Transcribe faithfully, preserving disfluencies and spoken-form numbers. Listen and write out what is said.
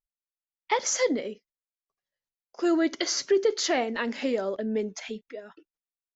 Ers hynny, clywyd ysbryd y trên angheuol yn mynd heibio.